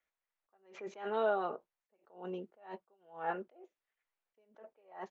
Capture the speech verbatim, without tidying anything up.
Cuando dices: "Ya no se comunica como antes", siento que has